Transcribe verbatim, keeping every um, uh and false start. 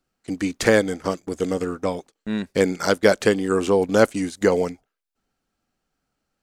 can be ten and hunt with another adult. Mm. And I've got ten years old nephews going.